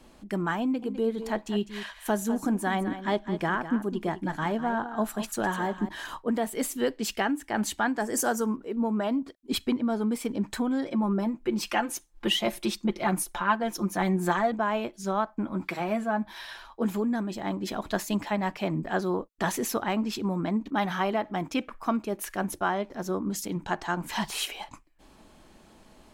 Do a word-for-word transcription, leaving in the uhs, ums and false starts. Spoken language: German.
Gemeinde gebildet hat, die versuchen, seinen alten Garten, wo die Gärtnerei war, aufrechtzuerhalten. Und das ist wirklich ganz, ganz spannend. Das ist also im Moment, ich bin immer so ein bisschen im Tunnel, im Moment bin ich ganz beschäftigt mit Ernst Pagels und seinen Salbei-Sorten und Gräsern und wundere mich eigentlich auch, dass den keiner kennt. Also das ist so eigentlich im Moment mein Highlight. Mein Tipp kommt jetzt ganz bald, also müsste in ein paar Tagen fertig werden.